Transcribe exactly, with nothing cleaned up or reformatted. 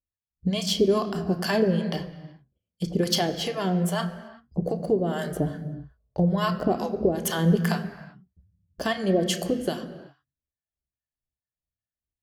N'ekiro akakalenda ekiro kyakibanza okwokubanza omwaka obu gwatandika kandi nibakikuza